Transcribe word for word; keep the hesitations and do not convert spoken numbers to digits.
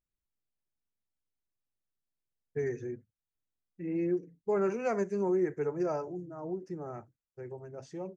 Sí, sí. Y bueno, yo ya me tengo que ir, pero mira, una última recomendación.